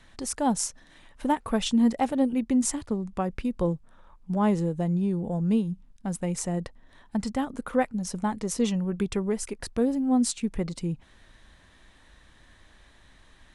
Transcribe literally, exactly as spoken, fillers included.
Discuss, for that question had evidently been settled by pupil, wiser than you or me, as they said, and to doubt the correctness of that decision would be to risk exposing one's stupidity.